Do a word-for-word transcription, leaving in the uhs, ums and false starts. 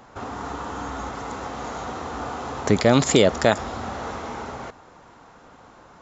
ты конфетка